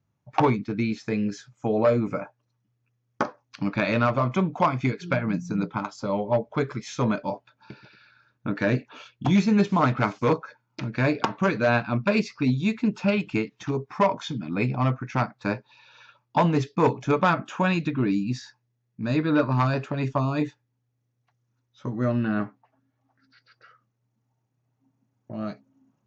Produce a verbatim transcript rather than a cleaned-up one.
point do these things fall over. Okay, and I've, I've done quite a few experiments in the past, so I'll, I'll quickly sum it up. Okay, using this Minecraft book, okay, I'll put it there, and basically you can take it to approximately, on a protractor, on this book, to about twenty degrees, maybe a little higher, twenty-five. That's what we're on now. Right,